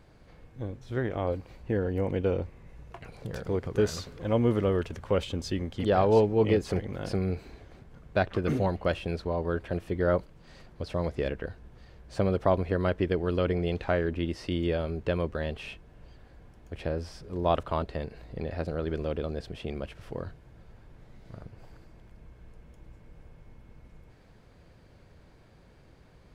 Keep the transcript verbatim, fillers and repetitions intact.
Yeah, it's very odd. Here, you want me to Here, take a look at this? And I'll move it over to the question so you can keep Yeah, we'll, we'll get some, some back to the form questions while we're trying to figure out what's wrong with the editor. Some of the problem here might be that we're loading the entire G D C um, demo branch, which has a lot of content, and it hasn't really been loaded on this machine much before. Um,